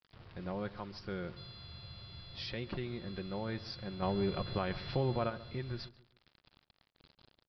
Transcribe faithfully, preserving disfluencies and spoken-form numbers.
And now it comes the shaking and the noise, and now we'll apply full water in this